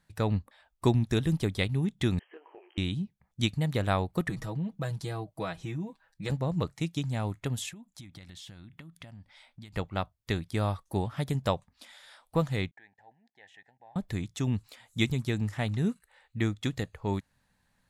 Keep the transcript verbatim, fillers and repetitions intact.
Công cùng tựa lưng vào dãy núi Trường Sơn hùng vĩ. Việt Nam và Lào có truyền thống ban giao quà hiếu, gắn bó mật thiết với nhau trong suốt chiều dài lịch sử đấu tranh giành độc lập tự do của hai dân tộc. Quan hệ truyền thống và sự gắn bó thủy chung giữa nhân dân hai nước được Chủ tịch Hồ